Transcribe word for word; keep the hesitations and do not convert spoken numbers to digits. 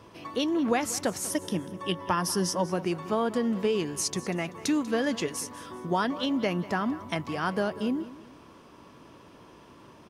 In west of Sikkim, it passes over the Verdant Vales to connect two villages, one in Dengtam and the other in